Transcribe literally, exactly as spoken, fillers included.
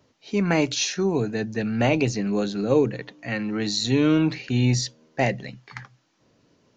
He made sure that the magazine was loaded and resumed his paddling.